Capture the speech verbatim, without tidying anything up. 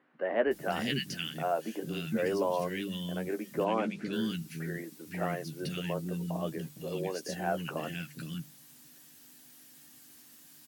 ahead of time, ahead of time. Uh, because it was uh, very, long, very long, and I'm going to be gone, be gone for periods of time in the month of August, so I wanted to have content.